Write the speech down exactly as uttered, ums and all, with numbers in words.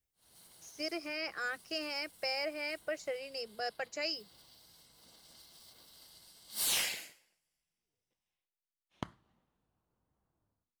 सिर है, आंखें हैं, पैर है पर शरीर नहीं। ब- परछाई।